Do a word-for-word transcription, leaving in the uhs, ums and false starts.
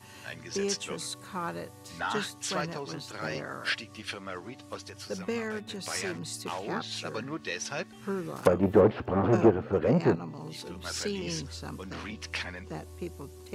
eingesetzt Beatrice wird. Caught it Nach zweitausenddrei stieg die Firma Reed aus der Zusammenarbeit mit Bayern aus, aber nur deshalb, weil die deutschsprachige Referentin die Firma verließ und Reed keinen